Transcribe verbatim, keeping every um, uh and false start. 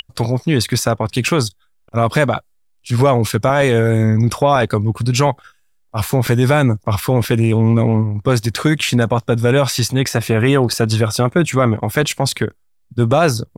ton contenu, est-ce que ça apporte quelque chose? Alors après, bah, tu vois, on fait pareil, euh, nous trois, et comme beaucoup d'autres gens. Parfois, on fait des vannes. Parfois, on fait des, on, on poste des trucs qui n'apportent pas de valeur, si ce n'est que ça fait rire ou que ça divertit un peu, tu vois. Mais en fait, je pense que de base,